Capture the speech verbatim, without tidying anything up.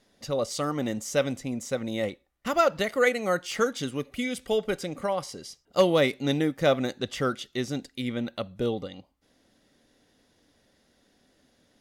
till a sermon in seventeen seventy-eight. How about decorating our churches with pews, pulpits, and crosses? Oh wait, in the New Covenant, the church isn't even a building.